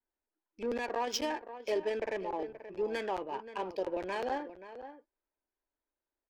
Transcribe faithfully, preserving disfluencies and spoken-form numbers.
Lluna roja, el vent remou; lluna nova, amb torbonada,